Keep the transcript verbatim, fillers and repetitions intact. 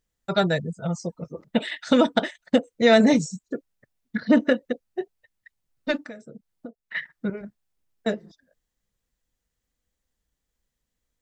わかんないです。あ、そっか、そっか。まあ、言わないです。そっか、そっか。うん。